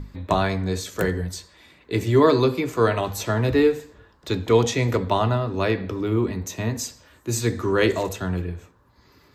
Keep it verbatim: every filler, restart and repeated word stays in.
buying this fragrance. If you are looking for an alternative to Dolce and Gabbana light blue intense, this is a great alternative.